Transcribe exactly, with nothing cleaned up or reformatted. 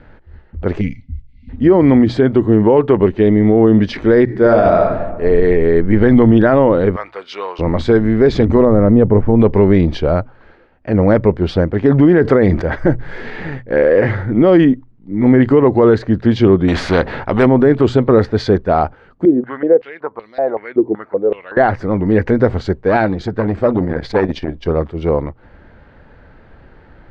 Perché io non mi sento coinvolto perché mi muovo in bicicletta e vivendo a Milano è vantaggioso, ma se vivessi ancora nella mia profonda provincia, e eh, non è proprio sempre, perché il duemilatrenta eh, noi, non mi ricordo quale scrittrice lo disse, abbiamo dentro sempre la stessa età, quindi il duemilatrenta per me lo vedo come quando ero ragazzo, no? duemilatrenta fa sette anni, sette anni fa, duemilasedici, cioè l'altro giorno.